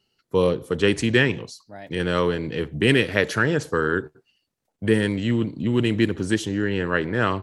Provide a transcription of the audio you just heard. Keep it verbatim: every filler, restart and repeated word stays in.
for, for J T Daniels, right? You know, and if Bennett had transferred, then you, you wouldn't even be in the position you're in right now.